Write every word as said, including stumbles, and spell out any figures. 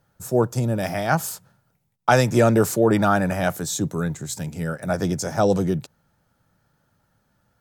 fourteen and a half. I think the under forty-nine and a half is super interesting here, and I think it's a hell of a good